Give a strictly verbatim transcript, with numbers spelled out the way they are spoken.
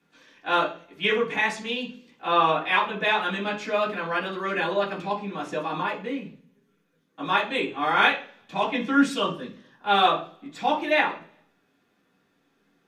Uh, if you ever pass me uh, out and about, and I'm in my truck and I'm riding down the road and I look like I'm talking to myself, I might be. I might be, all right? Talking through something. Uh, you talk it out.